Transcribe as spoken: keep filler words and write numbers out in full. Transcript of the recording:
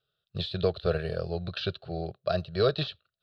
niște doctori l-au bâcșit cu antibiotici